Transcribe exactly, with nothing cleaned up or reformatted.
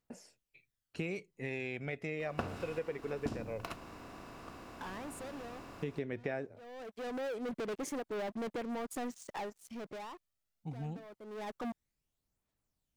que eh, mete a monstruos de películas de terror. Ah, ¿en serio? Sí, que mete a... Yo, yo me, me enteré que se le podía meter mods al, al G T A uh-huh. cuando tenía como